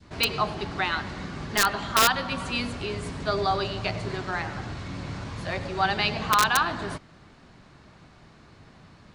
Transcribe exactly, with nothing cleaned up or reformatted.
feet off the ground. Now the harder this is, is the lower you get to the ground. So if you want to make it harder, just